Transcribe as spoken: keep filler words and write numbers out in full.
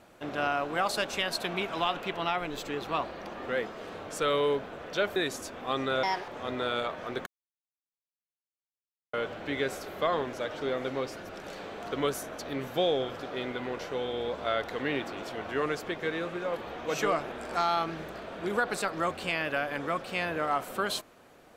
And uh, we also had a chance to meet a lot of people in our industry as well. Great. So Jeff is on uh, on uh, on the uh, biggest firms, actually, on the most the most involved in the Montreal uh, community. So do you want to speak a little bit of what? Sure. Um, we represent Rowe Canada, and Rowe Canada, our first